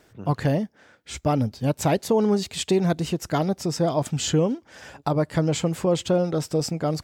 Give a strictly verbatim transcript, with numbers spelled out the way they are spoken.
Okay, spannend. Ja, Zeitzone, muss ich gestehen, hatte ich jetzt gar nicht so sehr auf dem Schirm, aber ich kann mir schon vorstellen, dass das ein ganz